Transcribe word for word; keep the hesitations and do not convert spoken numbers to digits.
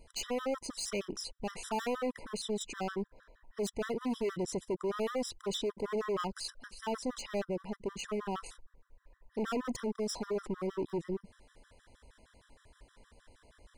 chariots of saints, by fire and curses drawn, was brightly viewed as if the glorious bishop Benedict, a thousand cherubim had been shown off, and when the tempest hung with Mary even.